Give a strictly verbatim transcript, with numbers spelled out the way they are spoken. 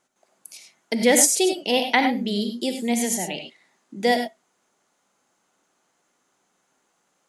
adjusting A and B if necessary. The